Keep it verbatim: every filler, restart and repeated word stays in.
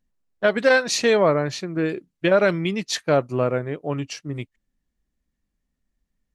Ya bir de şey var hani şimdi bir ara mini çıkardılar hani on üç mini.